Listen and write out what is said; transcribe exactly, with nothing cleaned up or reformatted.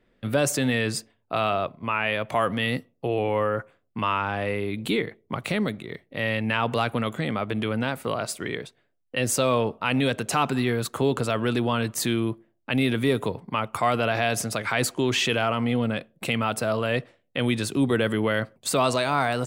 Invest in is uh, my apartment or my gear, my camera gear. And now Black Widow Cream, I've been doing that for the last three years. And so I knew at the top of the year it was cool because I really wanted to, I needed a vehicle. My car that I had since like high school shit out on me when it came out to L A and we just Ubered everywhere. So I was like, all right, let's